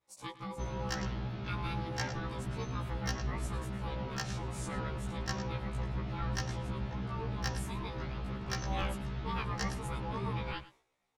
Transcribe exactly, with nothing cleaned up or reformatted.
Step has been won, and then you have all these people from other verses claiming that she'll show and Stephen never took her down, and she's like, oh no, you didn't see me when I took that. Yes, we have our verses like, oh, and I